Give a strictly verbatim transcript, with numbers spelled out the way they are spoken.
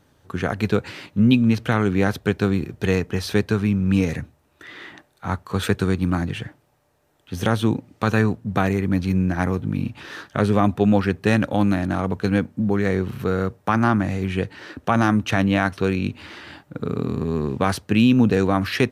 Akože, ak je to, nik nespravil viac pre, to, pre, pre svetový mier ako Svetové dni mládeže. Zrazu padajú bariéry medzi národmi. Zrazu vám pomôže ten, onen, alebo keď sme boli aj v Paname, hej, že Panamčania, ktorí uh, vás príjmu, dajú vám všetko,